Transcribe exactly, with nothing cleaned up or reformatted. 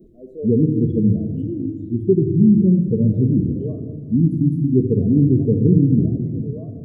Я мыслю соняшки, ustedes nunca estarán seguros, ni si sigue perdiendo terreno en el aire.